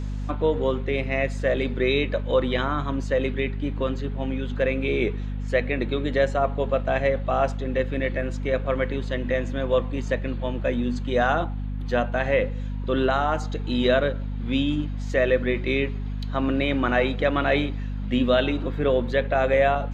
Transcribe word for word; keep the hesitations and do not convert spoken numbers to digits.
को बोलते हैं सेलिब्रेट, और यहाँ हम सेलिब्रेट की कौन सी फॉर्म यूज़ करेंगे? सेकंड, क्योंकि जैसा आपको पता है पास्ट इंडेफिनिट टेंस के अफर्मेटिव सेंटेंस में वर्ब की सेकंड फॉर्म का यूज़ किया जाता है। तो लास्ट ईयर वी सेलिब्रेटेड, हमने मनाई, क्या मनाई? दिवाली। तो फिर ऑब्जेक्ट आ गया